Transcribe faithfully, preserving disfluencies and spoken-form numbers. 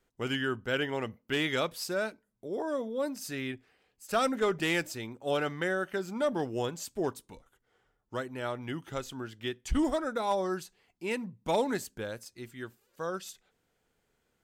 Whether you're betting on a big upset or a one seed, it's time to go dancing on America's number one sportsbook. Right now, new customers get two hundred dollars in bonus bets if your first